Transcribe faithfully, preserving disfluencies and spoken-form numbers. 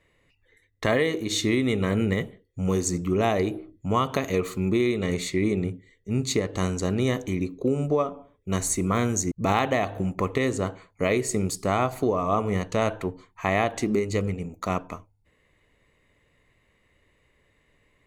Tarehe ishirini na nne mwezi Julai mwaka elfu mbili na ishirini, nchi ya Tanzania ilikumbwa na simanzi baada ya kumpoteza rais mstaafu wa awamu ya tatu hayati Benjamin Mkapa.